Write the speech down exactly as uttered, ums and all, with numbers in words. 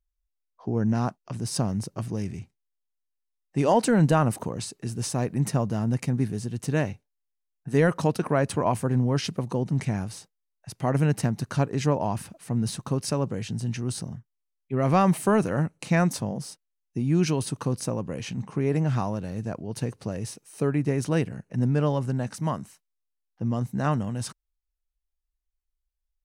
who were not of the sons of Levi. The altar in Dan, of course, is the site in Tel Dan that can be visited today. There, cultic rites were offered in worship of golden calves as part of an attempt to cut Israel off from the Sukkot celebrations in Jerusalem. Yeravam further cancels the usual Sukkot celebration, creating a holiday that will take place thirty days later, in the middle of the next month, the month now known as